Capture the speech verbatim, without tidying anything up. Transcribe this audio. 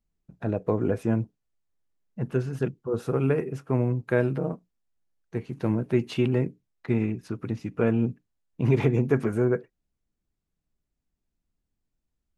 a la población. Entonces el pozole es como un caldo de jitomate y chile que su principal ingrediente pues es